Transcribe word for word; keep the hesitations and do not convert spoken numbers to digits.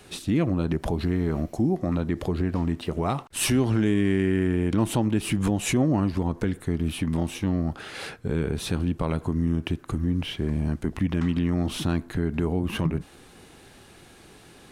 On a des projets en cours, on a des projets dans les tiroirs. Sur les, l'ensemble des subventions, hein, je vous rappelle que les subventions euh, servies par la communauté de communes, c'est un peu plus d'un million cinq d'euros sur le